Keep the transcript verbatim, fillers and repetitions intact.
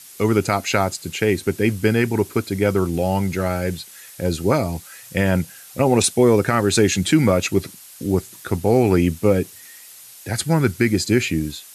over-the-top shots to chase, but they've been able to put together long drives as well. And I don't want to spoil the conversation too much with, with Kaboly, but that's one of the biggest issues